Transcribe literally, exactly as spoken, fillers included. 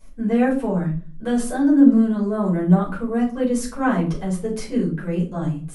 Therefore, the sun and the moon alone are not correctly described as the two great lights.